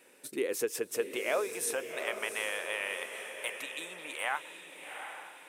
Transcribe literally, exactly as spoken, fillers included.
Altså, så, så det er jo ikke sådan, at man øh, at det egentlig er